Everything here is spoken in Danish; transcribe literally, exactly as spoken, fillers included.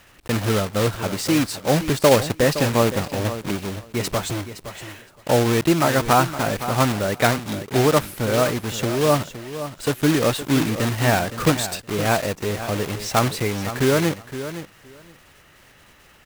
Den hedder Hvad har vi set? Og består af Sebastian Volker og Mikkel Jespersen. Og øh, det makkerpar har efterhånden været i gang i otteogfyrre episoder. Selvfølgelig også ud i den her kunst, det er at øh, holde en samtale kørende.